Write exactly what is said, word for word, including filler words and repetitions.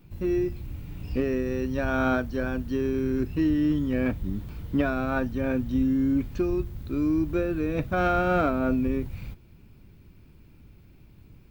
He nhà cha chư hi nhà nhà cha chư tu tu bere ha ne